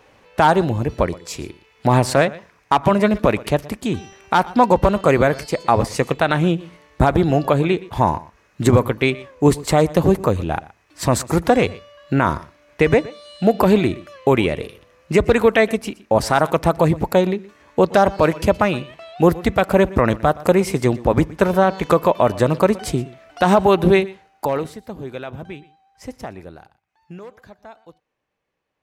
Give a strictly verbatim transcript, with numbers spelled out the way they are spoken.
ତାରି ମୁହଁରେ ପଡ଼ିଛି। ମହାଶୟ, ଆପଣ ଜଣେ ପରୀକ୍ଷାର୍ଥୀ କି? ଆତ୍ମଗୋପନ କରିବାର କିଛି ଆବଶ୍ୟକତା ନାହିଁ ଭାବି ମୁଁ କହିଲି ହଁ। ଯୁବକଟି ଉତ୍ସାହିତ ହୋଇ କହିଲା, ସଂସ୍କୃତରେ? ନା। ତେବେ? ମୁଁ କହିଲି ଓଡ଼ିଆରେ। ଯେପରି ଗୋଟାଏ କିଛି ଅସାର କଥା କହି ପକାଇଲି ଓ ତାର ପରୀକ୍ଷା ପାଇଁ ମୂର୍ତ୍ତି ପାଖରେ ପ୍ରଣିପାତ କରି ସେ ଯେଉଁ ପବିତ୍ରତା ଟିକକ ଅର୍ଜନ କରିଛି ତାହା ବୋଧହୁଏ କଳୁଷିତ ହୋଇଗଲା ଭାବି ସେ ଚାଲିଗଲା। ନୋଟ୍ ଖାତା ଓ